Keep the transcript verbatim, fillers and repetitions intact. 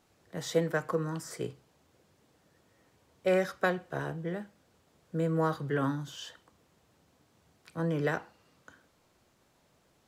La chaîne va commencer. Air palpable, mémoire blanche. On est là.